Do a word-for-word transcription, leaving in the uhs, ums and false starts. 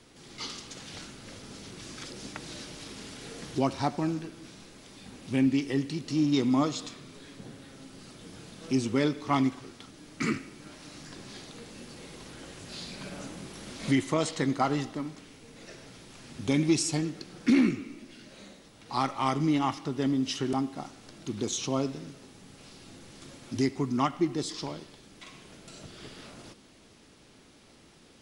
What happened when the L T T E emerged is well chronicled. We first encouraged them, then we sent our army after them in Sri Lanka to destroy them. They could not be destroyed.